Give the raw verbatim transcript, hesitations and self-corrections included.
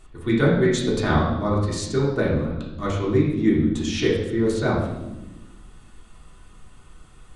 If we don't reach the town while it is still daylight, I shall leave you to shift for yourself.